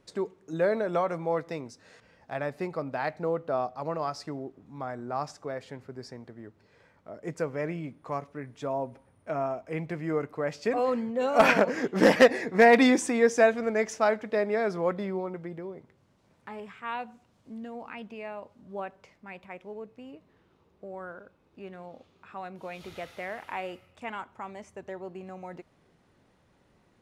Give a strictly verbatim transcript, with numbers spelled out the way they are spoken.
to learn a lot of more things. And I think on that note, uh, I want to ask you my last question for this interview. Uh, it's a very corporate job uh, interviewer question. Oh no! where, where do you see yourself in the next five to ten years? What do you want to be doing? I have no idea what my title would be, or you know how I'm going to get there. I cannot promise that there will be no more